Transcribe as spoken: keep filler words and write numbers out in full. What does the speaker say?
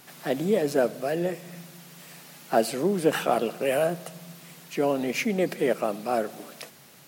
علی از اول از روز خلقت جانشین پیغمبر بود.